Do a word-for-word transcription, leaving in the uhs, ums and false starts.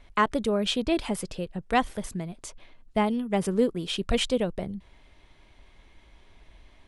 At the door she did hesitate a breathless minute. Then, resolutely, she pushed it open.